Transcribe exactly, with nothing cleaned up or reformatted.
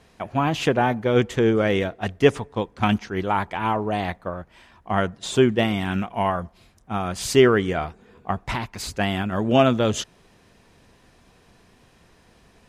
Why should I go to a, a difficult country like Iraq or, or Sudan or uh, Syria or Pakistan or one of those